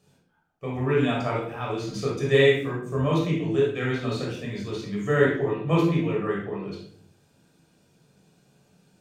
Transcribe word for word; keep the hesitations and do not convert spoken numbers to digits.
But we're really not taught how to listen. So today, for for most people, li there is no such thing as listening. They're very poor most people are very poor listeners.